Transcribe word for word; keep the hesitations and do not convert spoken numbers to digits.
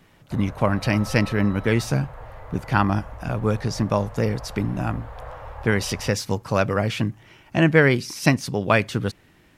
the new quarantine centre in Ragusa with CAMA uh, workers involved there. It's been um, very successful collaboration and a very sensible way to